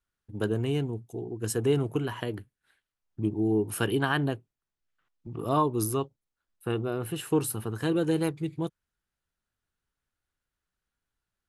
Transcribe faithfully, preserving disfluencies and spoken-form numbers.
بدنيا وك- وجسديا وكل حاجة، بيبقوا فارقين عنك. اه بالظبط. فبقى مفيش فرصة، فتخيل بقى ده لعب مية ماتش.